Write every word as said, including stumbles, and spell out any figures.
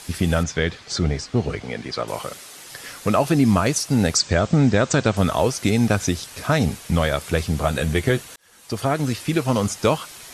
die Finanzwelt zunächst beruhigen in dieser Woche. Und auch wenn die meisten Experten derzeit davon ausgehen, dass sich kein neuer Flächenbrand entwickelt, so fragen sich viele von uns doch,